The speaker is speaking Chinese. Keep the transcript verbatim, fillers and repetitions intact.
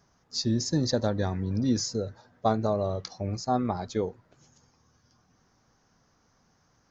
其剩下的两名力士搬到了桐山马厩。